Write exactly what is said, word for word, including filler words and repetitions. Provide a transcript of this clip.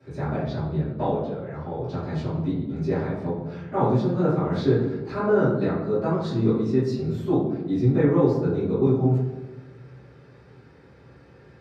甲板上面抱着，然后张开双臂迎接海风。让我最深刻的反而是他们两个当时有一些情愫已经被 Rose 的那个未婚夫